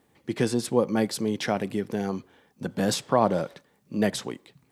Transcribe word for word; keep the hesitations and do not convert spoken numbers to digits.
because it's what makes me try to give them the best product next week.